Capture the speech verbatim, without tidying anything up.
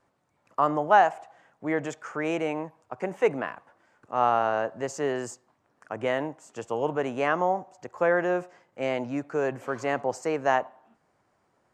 On the left, we are just creating a config map. Uh, this is, again, it's just a little bit of YAML, it's declarative, and you could, for example, save that